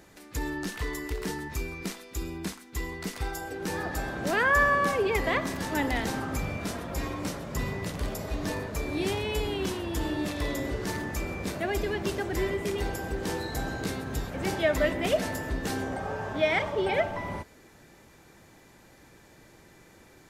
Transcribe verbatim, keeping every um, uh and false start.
Wah, iya dah. Mana? Yeay. Coba coba kita berdiri sini. Is it your birthday? Yeah, here.